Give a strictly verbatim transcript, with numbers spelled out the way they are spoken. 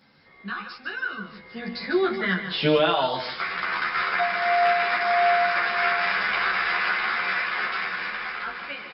Nice move. There are two of them. Jewels.